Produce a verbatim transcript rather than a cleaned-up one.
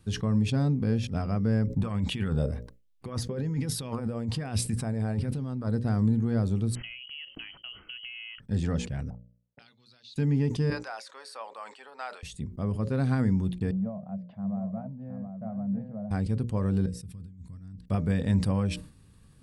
ورزشکار میشن بهش لقب دانکی رو دادن. گاسپاری میگه ساق دانکی اصلی ترین حرکت من برای تمرین روی عضلات اجراش کردم. در گذشته میگه که دستگاه ساق دانکی رو نداشتیم و به خاطر همین بود که یا از کمربند کمربندی که برای حرکت پارالل استفاده میکنن و به انتهاش